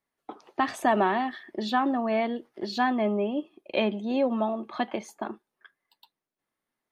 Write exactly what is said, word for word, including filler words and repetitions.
Par sa mère, Jean-Noël Jeanneney est lié au monde protestant.